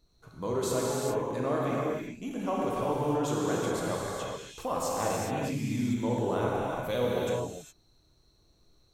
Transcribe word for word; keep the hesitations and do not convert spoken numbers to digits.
motorcycle, and R V. Even help with homeowners or renters coverage. Plus, add an easy-to-use mobile app available to